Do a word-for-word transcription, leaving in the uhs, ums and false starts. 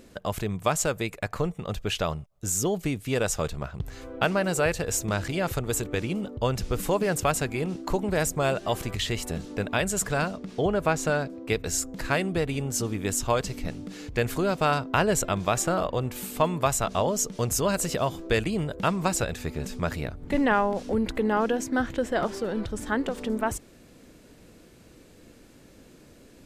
auf dem Wasserweg erkunden und bestaunen, so wie wir das heute machen. An meiner Seite ist Maria von Visit Berlin und bevor wir ins Wasser gehen, gucken wir erstmal auf die Geschichte. Denn eins ist klar, ohne Wasser gäbe es kein Berlin, so wie wir es heute kennen. Denn früher war alles am Wasser und vom Wasser aus und so hat sich auch Berlin am Wasser entwickelt, Maria. Genau, und genau das macht es ja auch so interessant auf dem Wasser.